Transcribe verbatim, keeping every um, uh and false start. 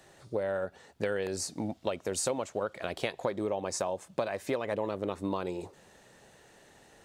where there is, like, there's so much work and I can't quite do it all myself, but I feel like I don't have enough money